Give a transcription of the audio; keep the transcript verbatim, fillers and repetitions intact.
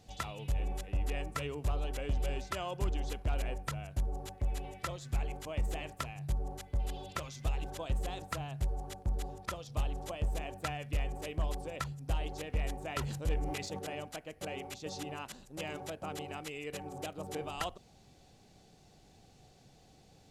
Chciał więcej i więcej, uważaj byś, byś nie obudził się w karetce. Ktoś wali w twoje serce, ktoś wali w twoje serce, ktoś wali w twoje serce. Więcej mocy, dajcie więcej. Rym mi się kleją tak jak klei mi się sina. Nie amfetamina mi rym z gardła spływa od...